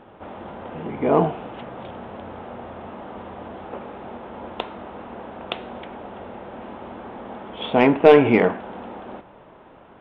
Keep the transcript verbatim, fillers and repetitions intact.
There you go. Same thing here.